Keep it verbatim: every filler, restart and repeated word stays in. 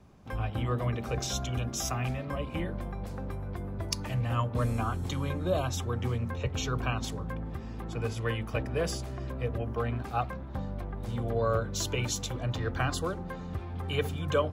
Uh, you are going to click Student Sign In right here. And now we're not doing this, we're doing Picture Password. So this is where you click this. It will bring up your space to enter your password. If you don't